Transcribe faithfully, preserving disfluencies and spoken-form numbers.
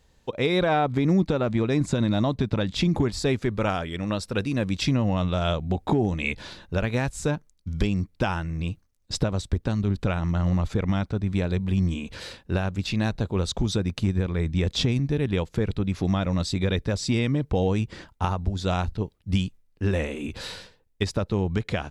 Era avvenuta la violenza nella notte tra il cinque e il sei febbraio in una stradina vicino alla Bocconi. La ragazza, venti anni, stava aspettando il tram a una fermata di Viale Bligny. L'ha avvicinata con la scusa di chiederle di accendere, le ha offerto di fumare una sigaretta assieme, poi ha abusato di lei. È stato beccato